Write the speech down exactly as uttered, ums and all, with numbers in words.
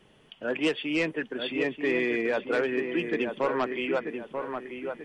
Al día siguiente el presidente, siguiente, el presidente a través de Twitter informa que iba a informa que iba